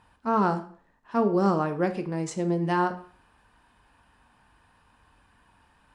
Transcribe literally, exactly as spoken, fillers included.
Ah, how well I recognize him in that